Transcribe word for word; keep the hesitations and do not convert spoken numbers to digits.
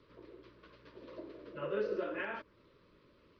Now this is a national